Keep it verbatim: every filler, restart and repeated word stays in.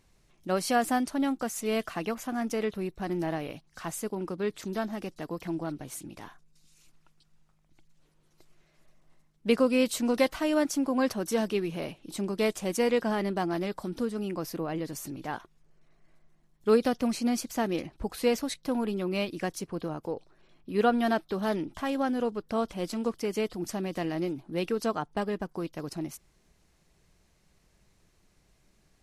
러시아산 천연가스에 가격 상한제를 도입하는 나라에 가스 공급을 중단하겠다고 경고한 바 있습니다. 미국이 중국의 타이완 침공을 저지하기 위해 중국에 제재를 가하는 방안을 검토 중인 것으로 알려졌습니다. 로이터 통신은 십삼 일 복수의 소식통을 인용해 이같이 보도하고 유럽연합 또한 타이완으로부터 대중국 제재에 동참해달라는 외교적 압박을 받고 있다고 전했습니다.